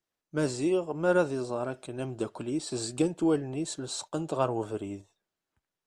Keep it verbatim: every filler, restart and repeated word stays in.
Maziɣ mi ara d-iẓer akken amdakel-is zgant wallen-is leṣqent ɣer ubrid.